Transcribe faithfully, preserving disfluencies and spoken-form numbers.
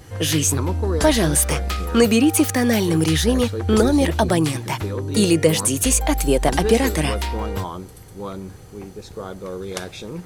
жизнь. Пожалуйста, наберите в тональном режиме номер абонента или дождитесь ответа оператора.